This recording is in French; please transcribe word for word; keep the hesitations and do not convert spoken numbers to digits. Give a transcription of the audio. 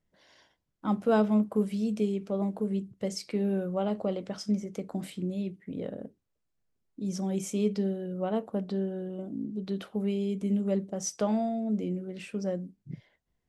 un peu avant le Covid et pendant le Covid, parce que euh, voilà quoi, les personnes ils étaient confinées et puis euh, ils ont essayé de voilà quoi de, de trouver des nouvelles passe-temps, des nouvelles choses à,